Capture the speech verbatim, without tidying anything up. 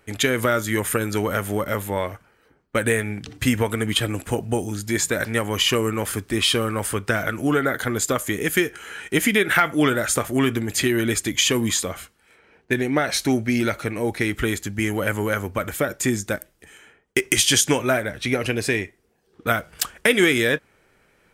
enjoy vibes with your friends or whatever, whatever. But then people are going to be trying to put bottles, this, that, and the other, showing off with this, showing off with that, and all of that kind of stuff. Yeah, if it, if you didn't have all of that stuff, all of the materialistic, showy stuff, then it might still be like an okay place to be and whatever, whatever. But the fact is that it, it's just not like that. Do you get what I'm trying to say? Like, anyway, yeah.